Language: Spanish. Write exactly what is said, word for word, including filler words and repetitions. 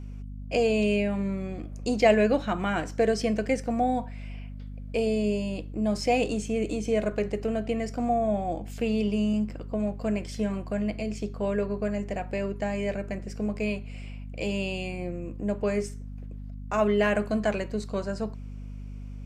Em, y ya luego jamás, pero siento que es como, eh, no sé, y si, y si de repente tú no tienes como feeling, como conexión con el psicólogo, con el terapeuta, y de repente es como que em, no puedes hablar o contarle tus cosas o